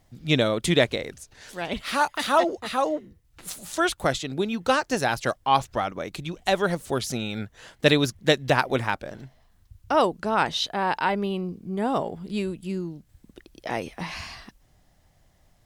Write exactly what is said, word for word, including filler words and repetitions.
you know, two decades. Right. How, how, how, first question, when you got Disaster off Broadway, could you ever have foreseen that it was, that that would happen? Oh, gosh. Uh, I mean, no. You, you, I,